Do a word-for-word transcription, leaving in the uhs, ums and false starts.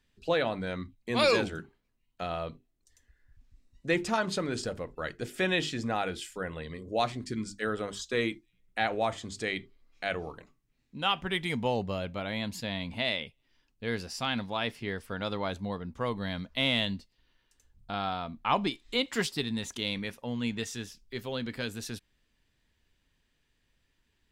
play on them in Whoa. the desert. Uh, they've timed some of this stuff up right. The finish is not as friendly. I mean, Washington's Arizona State, at Washington State, at Oregon. Not predicting a bowl, bud, but I am saying, hey, there's a sign of life here for an otherwise morbid program, and um, I'll be interested in this game if only this is if only because this is